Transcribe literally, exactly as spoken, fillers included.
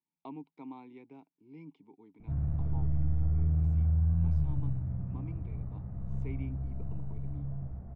ꯑꯃꯨꯛ ꯇꯥꯃꯥꯂꯤꯌꯥꯗ ꯂꯦꯡꯈꯤꯕ ꯑꯣꯏꯕꯅ ꯑꯐꯥꯎꯕ ꯅꯤꯡꯊꯧꯔꯦꯜ ꯑꯁꯤ ꯃꯁꯥꯃꯛ ꯃꯃꯤꯡ ꯂꯩꯔꯕ ꯁꯩꯔꯦꯡ ꯏꯕ ꯑꯃ ꯑꯣꯏꯔꯝꯃꯤ꯫